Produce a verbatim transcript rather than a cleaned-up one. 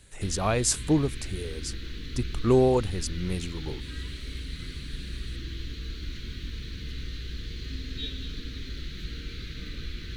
his eyes full of tears, deplored his miserable